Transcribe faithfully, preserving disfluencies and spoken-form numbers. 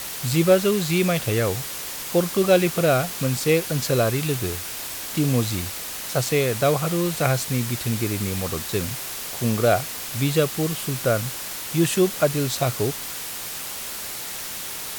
जिबाजौ जि मायथाइयाव, पुर्तगालीफोरा मोनसे ओनसोलारि लोगो, टिम'जी, सासे दावहारु जाहाजनि बिथोनगिरिनि मददजों खुंग्रा बीजापुर सुल्तान यूसुफ आदिल शाहखौ फेजेनो।